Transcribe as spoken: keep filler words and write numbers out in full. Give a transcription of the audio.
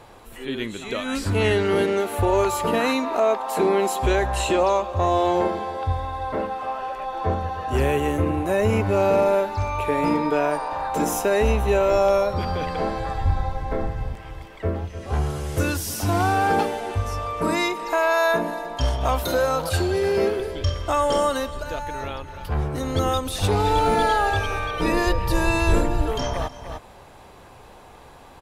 feeding the ducks. When the force came up to inspect your home, yeah, your neighbor came back to save you. The signs we had, I felt you, I wanted ducking around, and I'm sure you do.